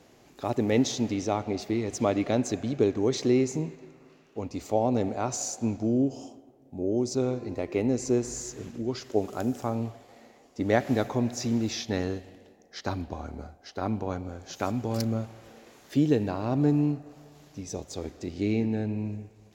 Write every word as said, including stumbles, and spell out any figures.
Gerade Menschen, die sagen, ich will jetzt mal die ganze Bibel durchlesen und die vorne im ersten Buch Mose, in der Genesis, im Ursprung anfangen, die merken, da kommen ziemlich schnell Stammbäume, Stammbäume, Stammbäume. Viele Namen, dieser zeugte jenen,